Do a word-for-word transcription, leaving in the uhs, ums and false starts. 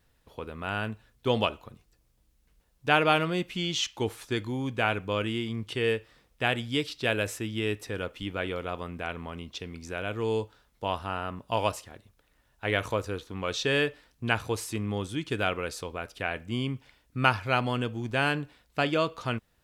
خود من دنبال کنید. در برنامه پیش گفتگو درباره اینکه در یک جلسه تراپی و یا روان درمانی چه میگذره رو با هم آغاز کردیم. اگر خاطرتون باشه نخستین موضوعی که درباره‌اش صحبت کردیم محرمانه بودن و یا کان...